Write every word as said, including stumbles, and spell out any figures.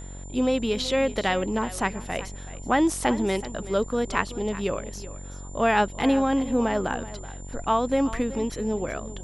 you may be assured that I would not sacrifice one sentiment of local attachment of yours, or of anyone whom I loved, for all the improvements in the world.